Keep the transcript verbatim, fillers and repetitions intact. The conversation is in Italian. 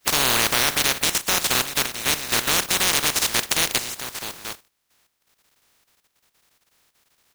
Poi variabili a vista sono numeri di vendite all'organo e razze perché esiste un fondo.